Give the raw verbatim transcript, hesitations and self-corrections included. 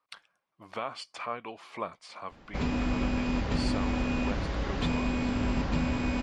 Vast tidal flats have been developing on the south and west coastlines.